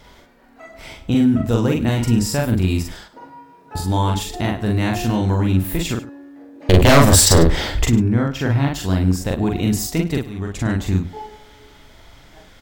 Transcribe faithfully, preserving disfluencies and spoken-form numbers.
In the late nineteen seventies, it was launched at the National Marine Fisheries in Galveston to nurture hatchlings that would instinctively return to